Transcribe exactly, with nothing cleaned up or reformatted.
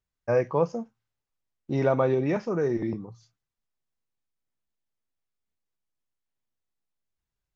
de cosas y la mayoría sobrevivimos.